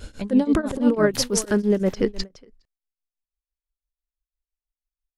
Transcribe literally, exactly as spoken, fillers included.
The number of lords was unlimited.